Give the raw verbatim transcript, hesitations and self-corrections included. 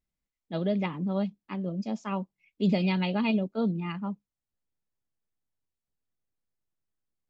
Nấu đơn giản thôi, ăn uống cho sau. Bình thường nhà mày có hay nấu cơm ở nhà không?